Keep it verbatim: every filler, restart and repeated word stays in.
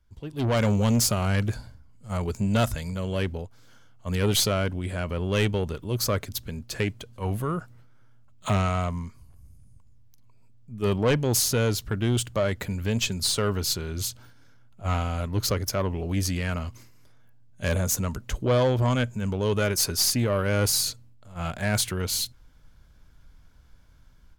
completely white on one side uh, with nothing, no label. On the other side, we have a label that looks like it's been taped over. Um, the label says produced by Convention Services. Uh, it looks like it's out of Louisiana. It has the number twelve on it, and then below that it says C R S uh, asterisk.